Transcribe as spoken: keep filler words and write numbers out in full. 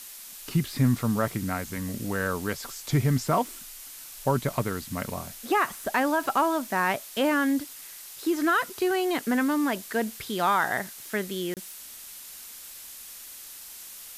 keeps him from recognizing where risks to himself or to others might lie. Yes, I love all of that. And he's not doing, at minimum, like good P R for these